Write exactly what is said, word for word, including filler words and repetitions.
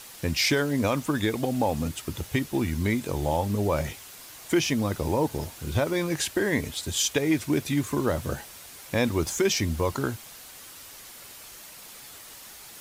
and sharing unforgettable moments with the people you meet along the way. Fishing like a local is having an experience that stays with you forever. And with Fishing Booker,